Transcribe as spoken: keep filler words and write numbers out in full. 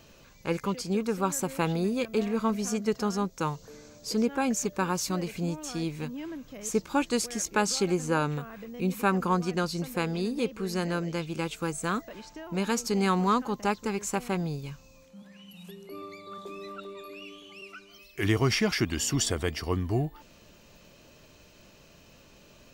Elle continue de voir sa famille et lui rend visite de temps en temps. Ce n'est pas une séparation définitive. C'est proche de ce qui se passe chez les hommes. Une femme grandit dans une famille, épouse un homme d'un village voisin, mais reste néanmoins en contact avec sa famille. Les recherches de Sue Savage Rumbaugh